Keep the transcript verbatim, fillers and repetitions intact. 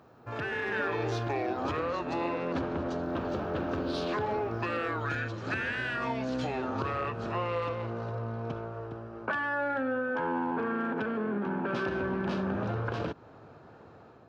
Feels forever. Strawberry feels forever.